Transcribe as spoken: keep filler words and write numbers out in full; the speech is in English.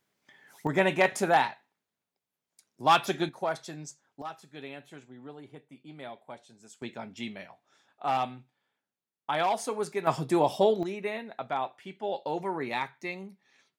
We're going to get to that. Lots of good questions, lots of good answers. We really hit the email questions this week on Gmail. Um, I also was going to do a whole lead-in about people overreacting